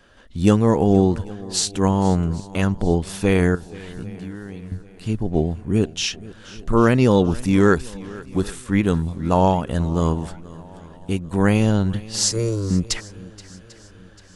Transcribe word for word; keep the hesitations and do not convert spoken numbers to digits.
Young or old, strong, ample, fair, enduring, capable, rich, perennial with the earth, with freedom, law, and love. A grand, sane